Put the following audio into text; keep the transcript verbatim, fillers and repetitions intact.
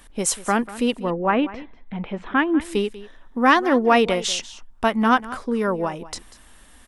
His front feet were white, and his hind feet rather whitish, but not clear white.